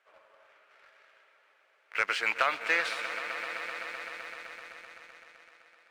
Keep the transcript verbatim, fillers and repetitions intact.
Representantes